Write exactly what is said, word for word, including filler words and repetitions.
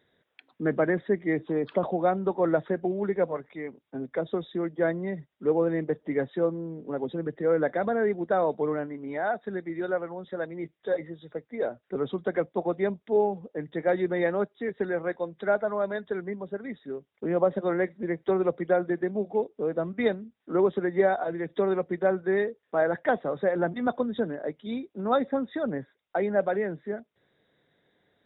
me parece que se está jugando con la fe pública porque en el caso del señor Yáñez, luego de la investigación, una comisión investigadora de la Cámara de Diputados, por unanimidad se le pidió la renuncia a la ministra y se hizo efectiva. Pero resulta que al poco tiempo, entre gallo y medianoche, se le recontrata nuevamente el mismo servicio. Lo mismo pasa con el ex director del hospital de Temuco, donde también luego se le lleva al director del hospital de Para las Casas. O sea, en las mismas condiciones. Aquí no hay sanciones, hay una apariencia.